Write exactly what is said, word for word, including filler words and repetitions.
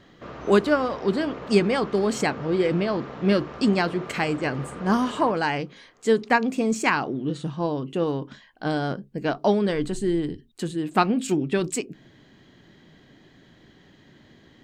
我就我就也没有多想，我也没有没有硬要去开这样子。然后后来就当天下午的时候就呃那个 owner 就是就是房主就进